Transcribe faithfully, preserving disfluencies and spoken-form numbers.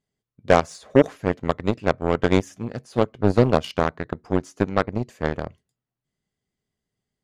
Das Hochfeld-Magnetlabor Dresden erzeugt besonders starke gepulste Magnetfelder.